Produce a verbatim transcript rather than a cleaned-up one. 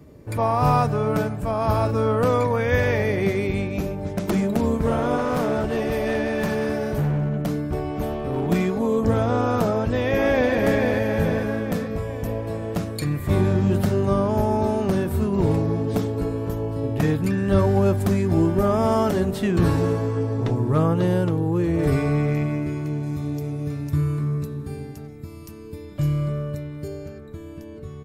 Farther and farther away, we were running, we were running, confused and lonely fools, didn't know if we were running to or running away.